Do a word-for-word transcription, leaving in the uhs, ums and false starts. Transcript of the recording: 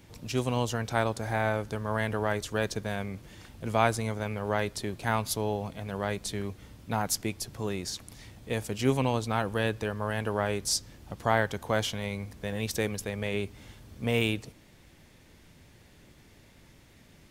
Juveniles are entitled to have their Miranda rights read to them, advising of them the right to counsel and the right to not speak to police. If a juvenile has not read their Miranda rights uh, prior to questioning, then any statements they made, made